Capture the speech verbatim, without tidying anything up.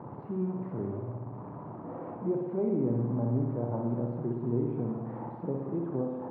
Tea tree. The Australian Manuka Honey Association said it was